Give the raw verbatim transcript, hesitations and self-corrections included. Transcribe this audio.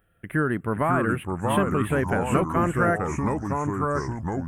Security providers, Security providers SimpliSafe has no contract, no contract, no